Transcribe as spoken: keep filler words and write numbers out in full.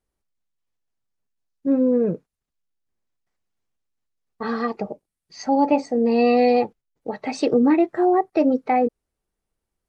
うん。ああ、と、そうですね。私、生まれ変わってみたい